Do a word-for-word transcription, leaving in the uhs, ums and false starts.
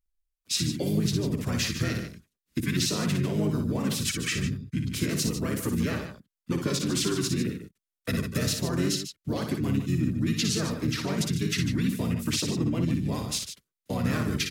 So you always know the price you're paying. If you decide you no longer want a subscription, you can cancel it right from the app. No customer service needed. And the best part is, Rocket Money even reaches out and tries to get you refunded for some of the money you lost. On average,